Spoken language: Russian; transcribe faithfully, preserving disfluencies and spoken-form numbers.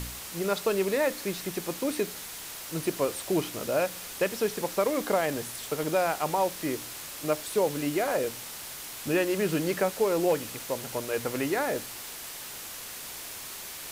ни на что не влияет, психически, типа, тусит, ну, типа, скучно, да? Ты описываешь, типа, вторую крайность, что когда Амалфи на все влияет, но я не вижу никакой логики в том, как он на это влияет,